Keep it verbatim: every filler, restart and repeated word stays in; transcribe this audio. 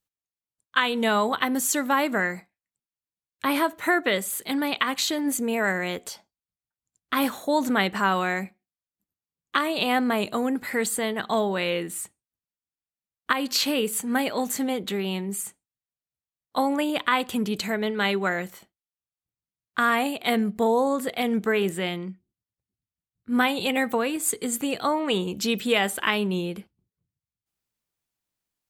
I know I'm a survivor. I have purpose and my actions mirror it. I hold my power. I am my own person always. I chase my ultimate dreams. Only I can determine my worth. I am bold and brazen. My inner voice is the only G P S I need.